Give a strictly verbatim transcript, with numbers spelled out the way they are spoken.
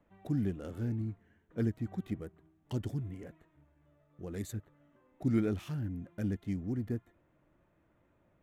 كل الأغاني التي كتبت قد غنيت، وليست كل الألحان التي ولدت